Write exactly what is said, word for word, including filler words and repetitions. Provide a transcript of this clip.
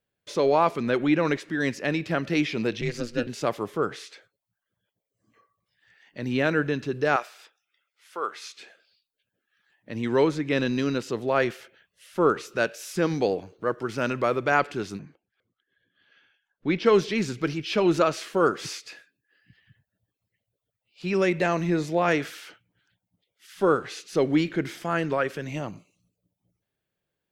so often that we don't experience any temptation that Jesus didn't suffer first. And he entered into death first. And he rose again in newness of life first. That symbol represented by the baptism. We chose Jesus, but he chose us first. He laid down his life first so we could find life in him.